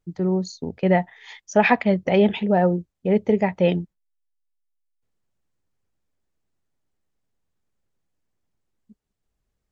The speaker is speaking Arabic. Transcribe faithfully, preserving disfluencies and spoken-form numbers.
دروس وكده. بصراحة كانت أيام حلوة قوي، يا ريت ترجع تاني.